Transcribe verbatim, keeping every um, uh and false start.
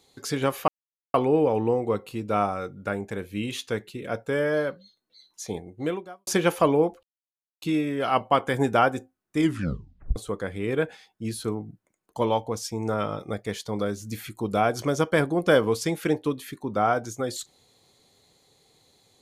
que você já falou ao longo aqui da, da entrevista, que até, sim, em primeiro lugar, você já falou que a paternidade teve na sua carreira, isso eu coloco assim na, na questão das dificuldades, mas a pergunta é, você enfrentou dificuldades na escola?